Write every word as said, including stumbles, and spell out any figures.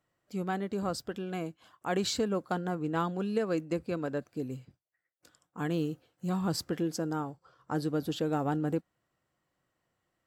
humanity हॉस्पिटलने अडीचशे लोकांना विनामूल्य वैद्यकीय मदत केली आणि ह्या हॉस्पिटलचं नाव आजूबाजूच्या गावांमध्ये